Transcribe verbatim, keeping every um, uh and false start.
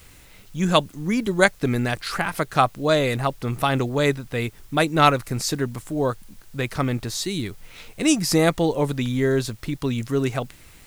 You helped redirect them in that traffic cop way and help them find a way that they might not have considered before they come in to see you. Any example over the years of people you've really helped